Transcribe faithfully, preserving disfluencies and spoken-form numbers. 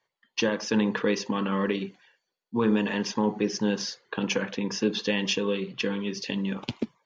Jackson increased minority, women and small business contracting substantially during his tenure.